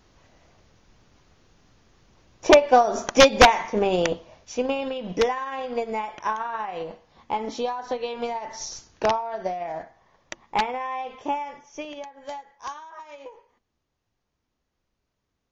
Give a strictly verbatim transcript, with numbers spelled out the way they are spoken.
Tickles did that to me. She made me blind in that eye. And she also gave me that scar there. And I can't see out of that eye.